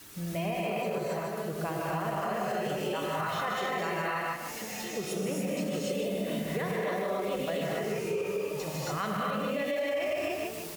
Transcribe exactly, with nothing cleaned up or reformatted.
मैं दुकानदार पर आशा जताया कि उसने मुझे यह जो काम नहीं कर रहे